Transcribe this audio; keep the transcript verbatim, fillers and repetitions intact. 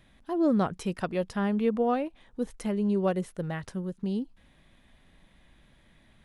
I will not take up your time, dear boy, with telling you what is the matter with me.